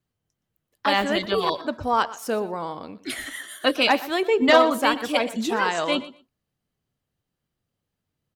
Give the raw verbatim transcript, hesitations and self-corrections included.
I feel like they have the plot so wrong. Okay. I feel like they no, don't sacrifice a child. They,